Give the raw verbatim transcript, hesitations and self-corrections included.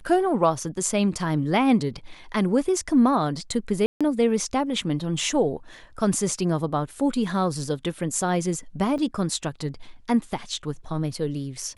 Colonel Ross at the same time landed and with his command took possession of their establishment on shore, consisting of about forty houses of different sizes, badly constructed and thatched with palmetto leaves.